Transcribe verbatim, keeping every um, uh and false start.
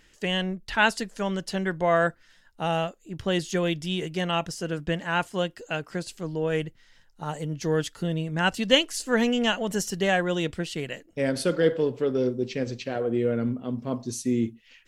Fantastic film, The Tender Bar. Uh, he plays Joey D, again, opposite of Ben Affleck, uh, Christopher Lloyd, uh, and George Clooney. Matthew, thanks for hanging out with us today. I really appreciate it. Yeah, I'm so grateful for the the chance to chat with you, and I'm I'm pumped to see